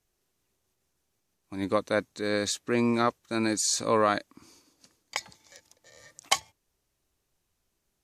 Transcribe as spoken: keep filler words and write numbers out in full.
When you got that uh, spring up, then it's all right.